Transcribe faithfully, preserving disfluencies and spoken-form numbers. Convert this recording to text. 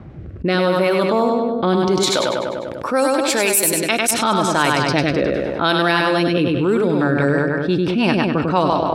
Now available on digital. Crow portrays an ex-homicide detective unraveling a brutal murder he can't recall.